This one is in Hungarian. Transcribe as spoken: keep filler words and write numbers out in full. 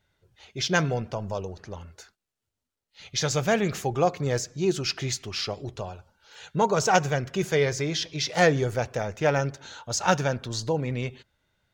És nem mondtam valótlant. És az a velünk fog lakni, ez Jézus Krisztusra utal. Maga az advent kifejezés is eljövetelt jelent, az adventus domini,